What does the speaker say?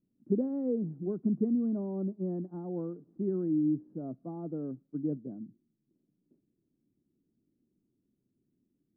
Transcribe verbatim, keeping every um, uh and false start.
Today, we're continuing on in our series, uh, Father, Forgive Them.